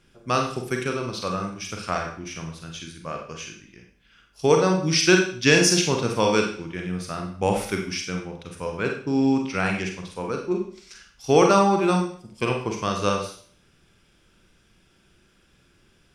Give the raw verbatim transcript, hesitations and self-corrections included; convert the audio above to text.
من خب فکر کردم مثلا گوشت خرگوش یا مثلا چیزی باید باشه دیگه. خوردم گوشت جنسش متفاوت بود، یعنی مثلا بافت گوشت متفاوت بود، رنگش متفاوت بود. خوردم و دیدم خیلی خوشمزه است.